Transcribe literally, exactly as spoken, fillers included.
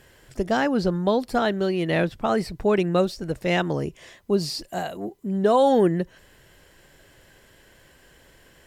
The guy was a multi-millionaire, was probably supporting most of the family, was uh, known